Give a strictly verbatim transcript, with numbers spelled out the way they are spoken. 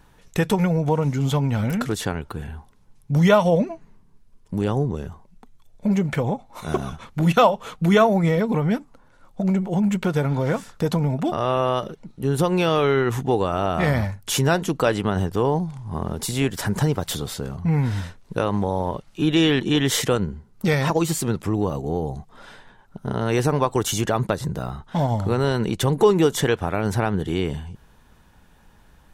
대통령 후보는 윤석열. 그렇지 않을 거예요. 무야홍? 무야홍 뭐예요? 홍준표. 아. 무야 무야홍이에요. 그러면 홍준 홍준표 되는 거예요? 대통령 후보? 아, 윤석열 후보가 네. 지난주까지만 해도 어, 지지율이 단단히 받쳐졌어요. 음. 그러니까 뭐 일일 일 실현 예. 하고 있었음에도 불구하고 어, 예상 밖으로 지지율이 안 빠진다. 어. 그거는 이 정권 교체를 바라는 사람들이